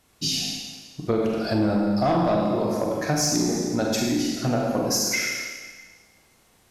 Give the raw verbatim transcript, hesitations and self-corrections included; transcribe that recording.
Wirkt eine Armbanduhr von Casio natürlich anachronistisch.